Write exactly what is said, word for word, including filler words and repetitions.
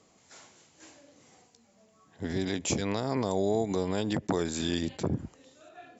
величина налога на депозит